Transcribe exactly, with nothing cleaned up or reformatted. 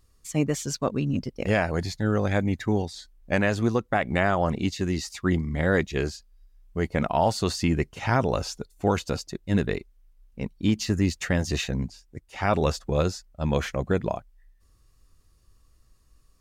say, this is what we need to do. Yeah, we just never really had any tools. And as we look back now on each of these three marriages, we can also see the catalyst that forced us to innovate. In each of these transitions, the catalyst was emotional gridlock.